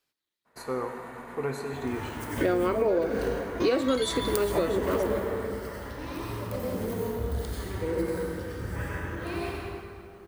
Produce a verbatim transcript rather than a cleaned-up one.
Sou eu, por esses dias. É uma boa. E as bandas que tu mais gostas?